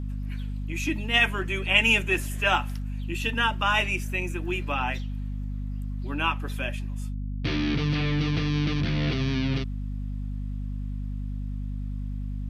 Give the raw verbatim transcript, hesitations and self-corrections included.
You should never do any of this stuff. You should not buy these things that we buy. We're not professionals.